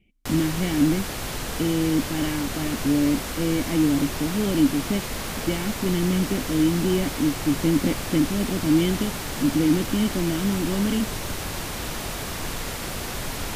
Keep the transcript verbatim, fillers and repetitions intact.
más grandes eh, para, para poder eh, ayudar a estos jugadores. Entonces ya finalmente hoy en día existen centros de tratamiento, incluyendo aquí en el condado de Montgomery,